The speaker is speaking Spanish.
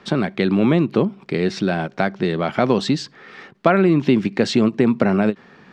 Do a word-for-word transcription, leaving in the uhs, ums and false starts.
en aquel momento, que es la T A C de baja dosis, para la identificación temprana de